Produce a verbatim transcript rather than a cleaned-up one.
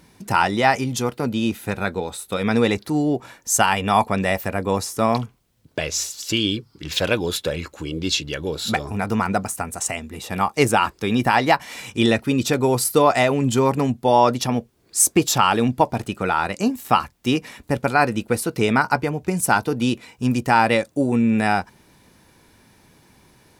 Italia il giorno di Ferragosto. Emanuele, tu sai, no, quando è Ferragosto? Beh sì, il Ferragosto è il quindici di agosto. Beh, una domanda abbastanza semplice, no? Esatto, in Italia il quindici agosto è un giorno un po', diciamo, speciale, un po' particolare, e infatti per parlare di questo tema abbiamo pensato di invitare un